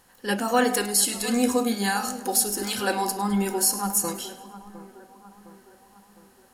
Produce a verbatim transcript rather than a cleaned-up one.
La parole est à Monsieur Denis Robiliard, pour soutenir l'amendement numéro cent vingt-cinq.